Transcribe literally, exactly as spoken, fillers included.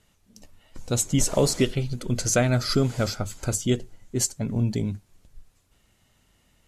Dass dies ausgerechnet unter seiner Schirmherrschaft passiert, ist ein Unding.